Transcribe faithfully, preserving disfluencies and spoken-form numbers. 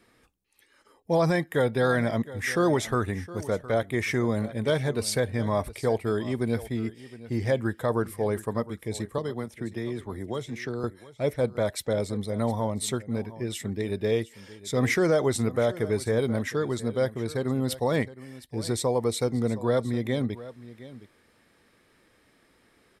Well, I think uh, Darren, I'm sure, was hurting with that back issue, and, and that had to set him off kilter, even if he, he had recovered fully from it, because he probably went through days where he wasn't sure. I've had back spasms. I know how uncertain it is from day to day. So I'm sure that was in the back of his head, and I'm sure it was in the back of his head when he was playing. Is this all of a sudden going to grab me again?